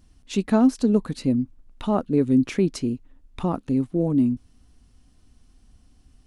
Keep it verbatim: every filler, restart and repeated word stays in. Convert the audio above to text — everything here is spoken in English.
She cast a look at him, partly of entreaty, partly of warning.